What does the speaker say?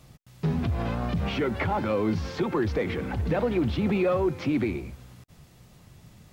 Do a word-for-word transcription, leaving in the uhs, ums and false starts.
Chicago's Superstation, W G B O T V.